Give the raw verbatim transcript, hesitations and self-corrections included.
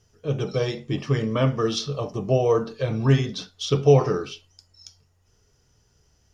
a debate between members of the board and Reid's supporters.